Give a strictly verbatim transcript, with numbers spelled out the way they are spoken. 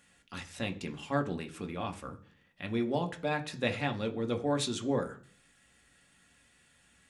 I thanked him heartily for the offer, and we walked back to the hamlet where the horses were.